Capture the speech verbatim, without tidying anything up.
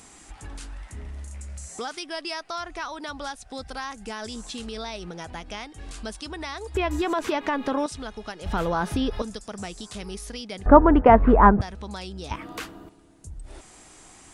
Pelatih Gladiator K U enam belas Putra Galih Cimilei mengatakan, meski menang, pihaknya masih akan terus melakukan evaluasi untuk perbaiki chemistry dan komunikasi antar pemainnya.